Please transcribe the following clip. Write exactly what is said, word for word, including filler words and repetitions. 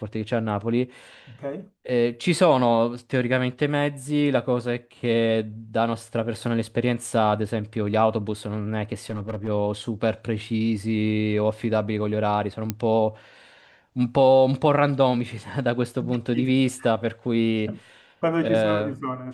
forte che c'è a Napoli. Ok. Eh, ci sono teoricamente i mezzi, la cosa è che da nostra personale esperienza, ad esempio, gli autobus non è che siano proprio super precisi o affidabili con gli orari, sono un po', un po', un po' randomici da questo punto di vista, per cui Quando ci sono, ci eh, sono.